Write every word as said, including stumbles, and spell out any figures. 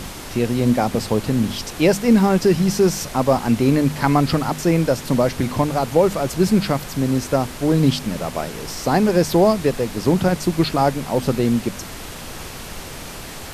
Ferien gab es heute nicht. Erstinhalte hieß es, aber an denen kann man schon absehen, dass zum Beispiel Konrad Wolf als Wissenschaftsminister wohl nicht mehr dabei ist. Seinem Ressort wird der Gesundheit zugeschlagen, außerdem gibt es